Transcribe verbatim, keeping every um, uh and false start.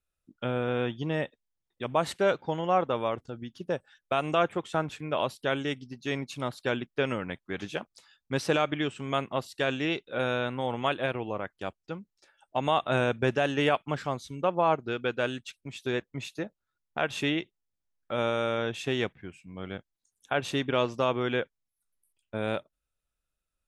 Ee, Yine ya başka konular da var tabii ki de ben daha çok sen şimdi askerliğe gideceğin için askerlikten örnek vereceğim. Mesela biliyorsun ben askerliği e, normal er olarak yaptım. Ama e, bedelli yapma şansım da vardı. Bedelli çıkmıştı, etmişti. Her şeyi e, şey yapıyorsun böyle. Her şeyi biraz daha böyle e,